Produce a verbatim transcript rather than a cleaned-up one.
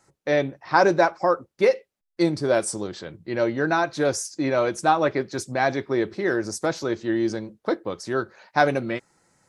And how did that part get into that solution? You know, you're not just, you know, it's not like it just magically appears, especially if you're using QuickBooks. You're having to make